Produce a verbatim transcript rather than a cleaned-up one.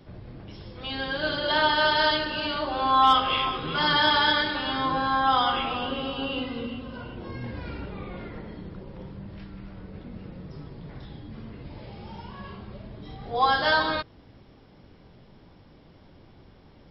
ولم